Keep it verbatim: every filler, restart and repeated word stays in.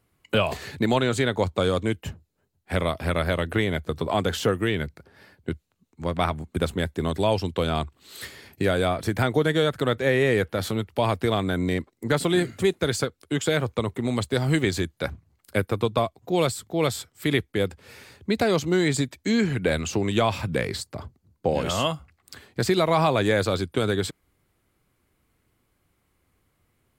Joo. Niin moni on siinä kohtaa jo, että nyt herra, herra, herra Green, että anteeksi Sir Green, että nyt voi vähän pitäisi miettiä noita lausuntojaan. Ja, ja sitten hän kuitenkin on jatkanut, että ei, ei, että tässä on nyt paha tilanne, niin tässä oli Twitterissä yksi ehdottanutkin mun mielestä ihan hyvin sitten, että tota, kuules, kuules Filippi, että mitä jos myisit yhden sun jahdeista pois? Joo. Ja sillä rahalla jeesaisit työntekijössä.